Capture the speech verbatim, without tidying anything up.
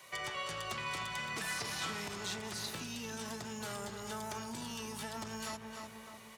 Strangest feeling unknown, even